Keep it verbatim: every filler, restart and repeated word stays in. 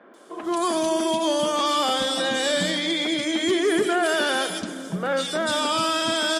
علينا متاعا